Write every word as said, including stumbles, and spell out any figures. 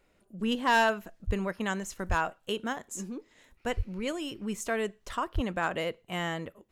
We have been working on this for about eight months, mm-hmm. but really we started talking about it and